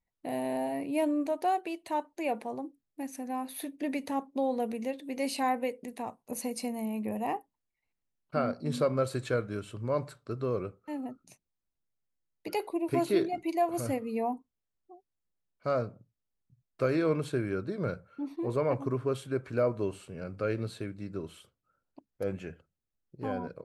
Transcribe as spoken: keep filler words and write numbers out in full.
Ee, Yanında da bir tatlı yapalım. Mesela sütlü bir tatlı olabilir. Bir de şerbetli tatlı seçeneğe göre. Hmm, Ha, insanlar seçer diyorsun. Mantıklı, doğru. evet. Bir de kuru fasulye Peki, pilavı ha, seviyor. ha, dayı onu seviyor değil mi? Hı hı, O zaman evet, kuru fasulye pilav da olsun yani. Dayının sevdiği de olsun bence. Yani tamam.